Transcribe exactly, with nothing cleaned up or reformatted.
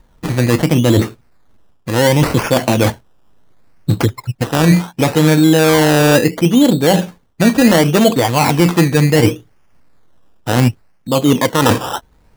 البنديكات البلدي اللي هو نص الشقة ده، انت فاهم؟ لكن الكبير ده ممكن نقدمه يعني واحد يكتب جمبري، فاهم؟ ده يبقى طلب.